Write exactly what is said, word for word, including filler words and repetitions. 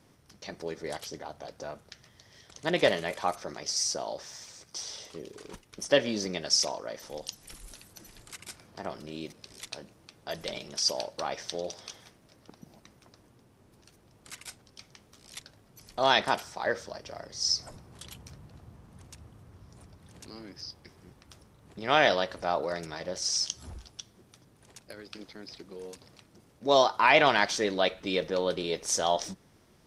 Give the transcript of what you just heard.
Can't believe we actually got that dub. I'm gonna get a Nighthawk for myself, too. Instead of using an assault rifle. I don't need a, a dang assault rifle. Oh, I got firefly jars. Nice. You know what I like about wearing Midas? Everything turns to gold. Well, I don't actually like the ability itself.